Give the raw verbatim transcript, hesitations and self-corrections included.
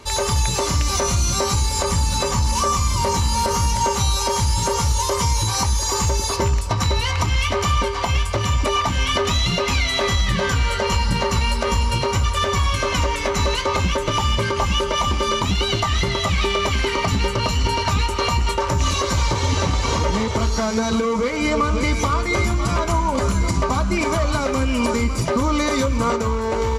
పక్కనలు వెయ్యి మంది పాడి ఉన్నాను, పదివేల మంది కూలి ఉన్నాను.